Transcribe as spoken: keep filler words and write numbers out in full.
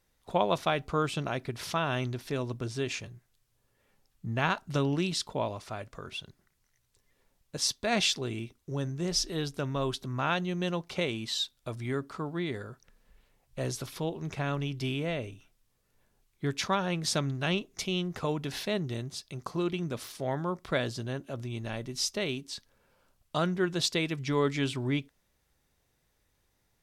qualified person I could find to fill the position. Not the least qualified person. Especially when this is the most monumental case of your career as the Fulton County D A. You're trying some nineteen co-defendants, including the former President of the United States, under the state of Georgia's RICO.